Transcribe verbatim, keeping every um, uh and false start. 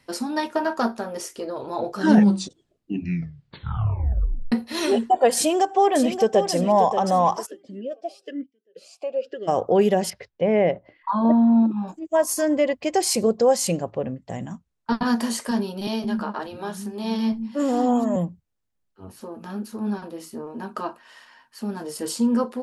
そんな行かなかったんですけど、まあ、お金はい。持ち。うん。だからシンガポールの人たちも、あの、朝コミュートして、してる人が多いらしくて、あ私は住んでるけど仕事はシンガポールみたいな。あ、ああ、確かにね、なんかありますね。うんうん。そうそう、なん、そうなんですよ。なんか、そうなんですよ。シンガポ